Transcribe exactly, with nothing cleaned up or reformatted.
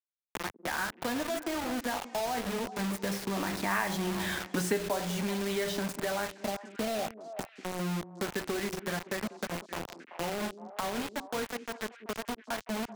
Quando você usa óleo antes da sua maquiagem, você pode diminuir a chance dela cair com protetores hidratantes. Então, a única coisa que a pessoa faz muito